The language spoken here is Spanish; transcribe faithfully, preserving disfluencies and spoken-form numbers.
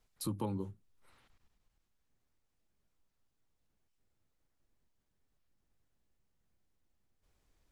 supongo.